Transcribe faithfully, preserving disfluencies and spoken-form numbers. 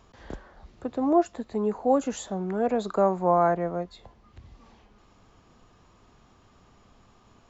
потому что ты не хочешь со мной разговаривать